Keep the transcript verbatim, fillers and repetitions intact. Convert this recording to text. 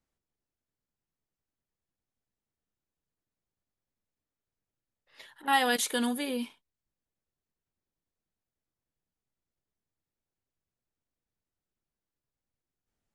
Ah, eu acho que eu não vi.